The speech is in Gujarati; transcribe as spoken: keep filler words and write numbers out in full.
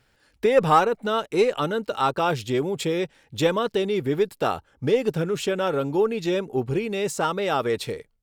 તે ભારતના એ અનંત આકાશ જેવું છે જેમાં તેની વિવિધતા મેઘધનુષ્યના રંગોની જેમ ઉભરીને સામે આવે છે.